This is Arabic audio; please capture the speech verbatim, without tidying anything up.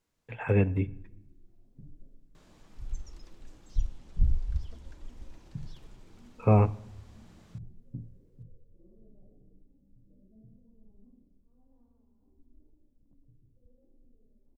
الحاجات دي. اه.